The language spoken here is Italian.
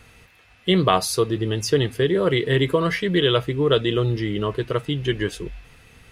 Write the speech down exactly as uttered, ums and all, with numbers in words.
In basso, di dimensioni inferiori, è riconoscibile la figura di Longino che trafigge Gesù.